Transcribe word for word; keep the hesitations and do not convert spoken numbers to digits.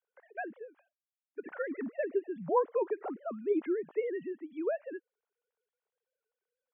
expensive. But the current consensus is more focused on some major advantages the U S has